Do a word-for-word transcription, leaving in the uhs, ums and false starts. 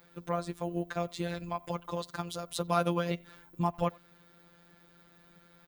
Surprise if I walk out here and my podcast comes up. So by the way, my pod